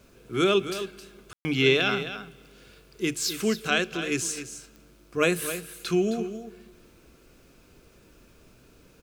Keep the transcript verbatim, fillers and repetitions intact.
world premiere. Its full title is Breath two,